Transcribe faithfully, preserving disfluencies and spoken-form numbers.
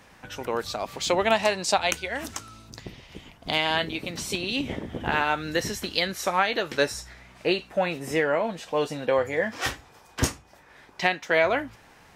actual door itself. So we're going to head inside here. And you can see, um, this is the inside of this eight point oh. I'm just closing the door here. Tent trailer.